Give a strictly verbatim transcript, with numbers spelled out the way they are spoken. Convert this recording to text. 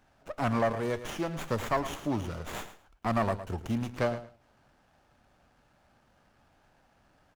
En les reaccions de sals fuses en electroquímica,